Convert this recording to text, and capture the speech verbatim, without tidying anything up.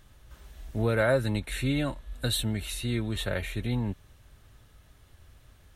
Werɛad nekfi asmekti wis ɛecrin.